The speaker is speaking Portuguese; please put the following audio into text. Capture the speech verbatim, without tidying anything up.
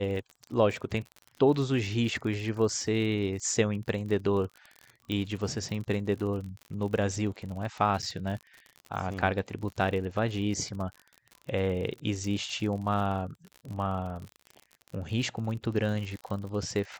é, lógico, tem todos os riscos de você ser um empreendedor e de você ser empreendedor no Brasil, que não é fácil, né? A Sim. carga tributária é elevadíssima, é, existe uma, uma, um risco muito grande quando você